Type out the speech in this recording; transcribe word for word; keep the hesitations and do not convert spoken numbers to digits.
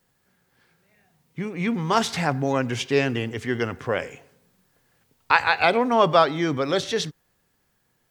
You, you must have more understanding if you're going to pray. I, I, I don't know about you, but let's just